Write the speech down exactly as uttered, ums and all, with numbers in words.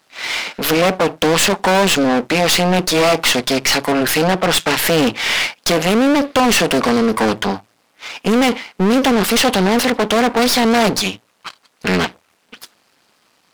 Βλέπω τόσο κόσμο ο οποίος είναι εκεί έξω και εξακολουθεί να προσπαθεί και δεν είναι τόσο το οικονομικό του. Είναι μην τον αφήσω τον άνθρωπο τώρα που έχει ανάγκη. Ναι.